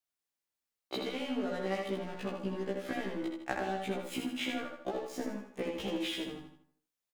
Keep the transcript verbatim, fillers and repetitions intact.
Today we'll imagine you're talking with a friend about your future autumn vacation.